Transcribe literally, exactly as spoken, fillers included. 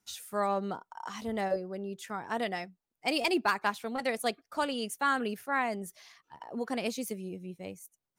from, I don't know, when you try, I don't know, any any backlash from whether it's like colleagues, family, friends? Uh, what kind of issues have you have you faced?